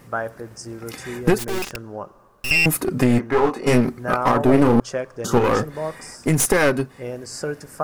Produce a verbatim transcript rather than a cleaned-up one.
biped zero three animation one. Removed the built-in Arduino controller. Instead, and certify